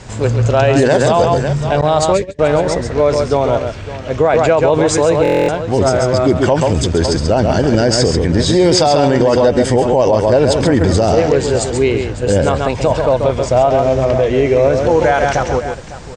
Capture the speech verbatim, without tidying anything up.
with today's result and last week. It's been awesome. The guys have done a, a great job, obviously. You know? Well, so, it's, it's good confidence booster today, mate, in those sort of conditions. You ever sailed anything like that before, quite like that? It's pretty bizarre. It was just weird. There's yeah. nothing like I've ever sailed. I don't know about you guys. Pulled out a couple.